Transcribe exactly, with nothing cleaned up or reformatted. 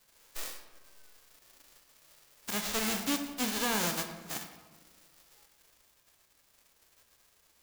Просто любить и жаловаться.